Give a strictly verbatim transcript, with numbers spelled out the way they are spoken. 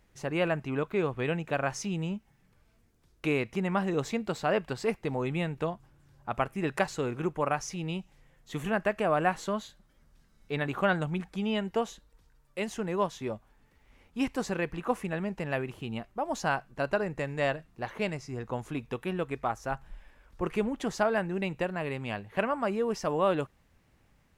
Sería el antibloqueos Verónica Razzini, que tiene más de doscientos adeptos. Este movimiento, a partir del caso del grupo Razzini, sufrió un ataque a balazos en Arijón al dos mil quinientos en su negocio. Y esto se replicó finalmente en la Virginia. Vamos a tratar de entender la génesis del conflicto, qué es lo que pasa, porque muchos hablan de una interna gremial. Germán Mayeu es abogado de los...